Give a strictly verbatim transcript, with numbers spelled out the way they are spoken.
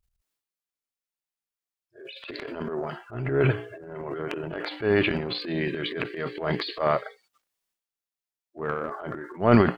There's ticket number one hundred, and then we'll go to the next page, and you'll see there's going to be a blank spot where one hundred one would